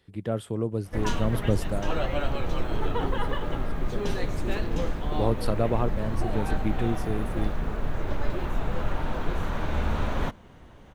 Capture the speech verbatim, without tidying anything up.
Guitar solo बजते हैं, drums बजता है। बहुत सदाबहार बैंड्स जैसे बीटल्स है, फिर